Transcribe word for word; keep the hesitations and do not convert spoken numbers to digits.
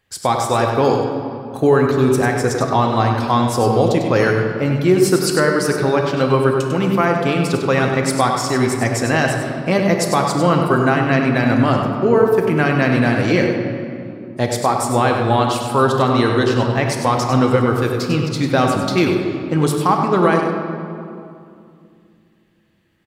Xbox Live Gold. Core includes access to online console multiplayer and gives subscribers a collection of over twenty-five games to play on Xbox Series X and S and Xbox One for nine ninety-nine a month or fifty-nine ninety-nine a year. Xbox Live launched first on the original Xbox on November fifteenth, two thousand two, and was popularized